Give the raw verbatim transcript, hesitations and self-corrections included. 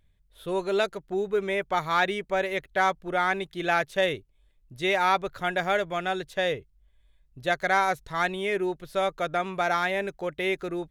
सोगलक पूबमे पहाड़ी पर एकटा पुरान किला छै, जे आब खँड़हर बनल छै, जकरा स्थानीय रूपसँ कदम्बारायण कोटेक रूपसँ जानल जाइत छै।